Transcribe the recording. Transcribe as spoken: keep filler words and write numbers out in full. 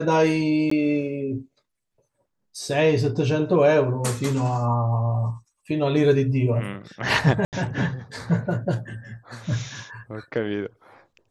dai seicento-settecento euro fino a fino all'ira di Dio. Mm. Ho capito.